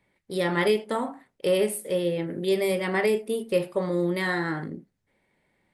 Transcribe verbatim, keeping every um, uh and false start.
Y amaretto es, eh, viene del amaretti, que es como una,